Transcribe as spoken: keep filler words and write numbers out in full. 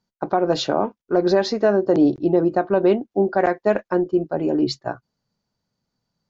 A part d'això, l'exèrcit ha de tenir inevitablement un caràcter antiimperialista.